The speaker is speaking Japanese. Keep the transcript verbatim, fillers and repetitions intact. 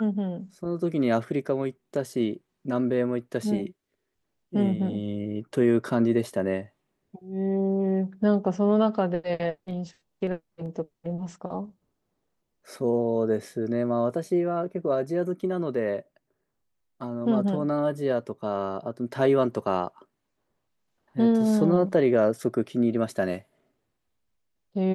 うんうん。その時にアフリカも行ったし、南米も行ったうん。し、えうんうーという感じでしたね。ん。へえ、なんかその中で印象的なポイントありますか？そうですね。まあ私は結構アジア好きなので、あのまあ東うんう南アジアとか、あと台湾とか、えっと、そのん。うあたりがすごく気に入りましたね。